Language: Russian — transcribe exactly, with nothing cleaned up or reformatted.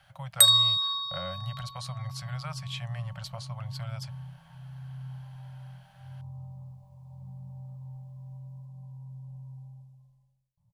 Какой-то они э, не приспособлены к цивилизации, чем менее приспособлены к цивилизации.